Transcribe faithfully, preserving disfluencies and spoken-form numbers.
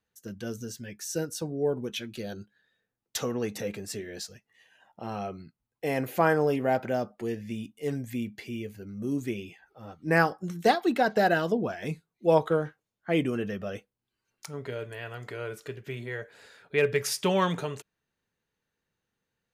the Does This Make Sense award, which again, totally taken seriously. Um, and finally wrap it up with the M V P of the movie. Uh, now that we got that out of the way, Walker, how you doing today, buddy? I'm good, man. I'm good. It's good to be here. We had a big storm come through.